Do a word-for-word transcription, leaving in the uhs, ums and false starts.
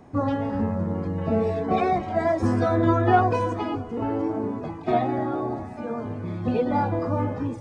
Le feste sono lo scritto, è un fiore che la conquista.